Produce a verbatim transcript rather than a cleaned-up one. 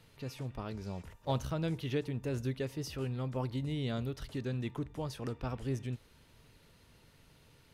Par exemple, entre un homme qui jette une tasse de café sur une Lamborghini et un autre qui donne des coups de poing sur le pare-brise d'une